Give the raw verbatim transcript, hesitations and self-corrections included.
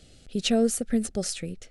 He chose the principal street,